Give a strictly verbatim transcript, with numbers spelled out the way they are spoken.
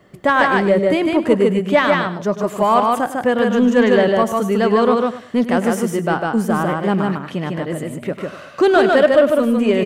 Taglia il tempo che dedichiamo gioco forza per raggiungere il posto di lavoro nel caso si debba usare la macchina, per esempio. Con noi per approfondire